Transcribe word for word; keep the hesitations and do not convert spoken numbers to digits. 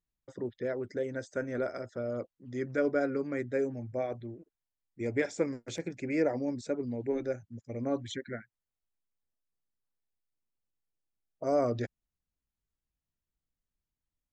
وبتاع وتلاقي ناس تانية لأ، فبيبدأوا بقى اللي هم يتضايقوا من بعض و... بيحصل مشاكل كبيرة عموما بسبب الموضوع ده، المقارنات بشكل عام. اه دي